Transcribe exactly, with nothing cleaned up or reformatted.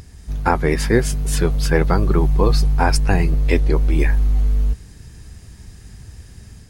A veces se observan grupos hasta en Etiopía.